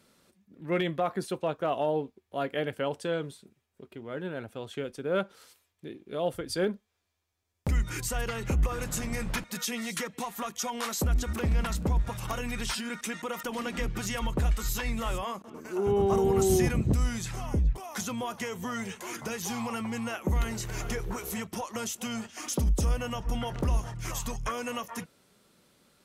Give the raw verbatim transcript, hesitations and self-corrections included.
running back and stuff like that, all like N F L terms. Fucking wearing an N F L shirt today. It, it all fits in. Say they blow the ting and dip the chin. You get puffed like Chong when I snatch a bling and that's proper. I don't need to shoot a clip, but if they wanna get busy, I'ma cut the scene like, huh? Ooh. I don't wanna see them dudes, cause I might get rude. They zoom when I'm in that range. Get whipped for your pot, no stew. Still turning up on my block, still earning off the